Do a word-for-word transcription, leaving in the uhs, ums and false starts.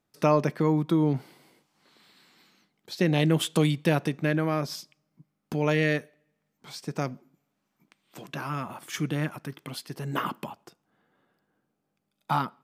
Dostal takovou tu prostě najednou stojíte a teď najednou vás poleje prostě ta voda a všude a teď prostě ten nápad. A